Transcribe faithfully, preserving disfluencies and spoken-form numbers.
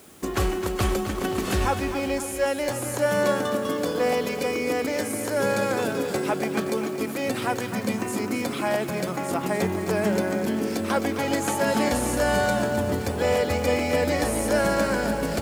حبيبي لسه لسه ليالي جايه لسه حبيبي كنت فين حبيبي من سنين حياتي ناقصه حته حبيبي لسه لسه ليالي جايه لسه